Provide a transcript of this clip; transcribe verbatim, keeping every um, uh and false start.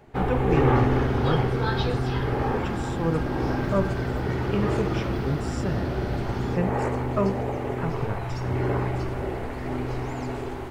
the wheel, which is sort of of inefficient and sad, and oh, how could I tell you?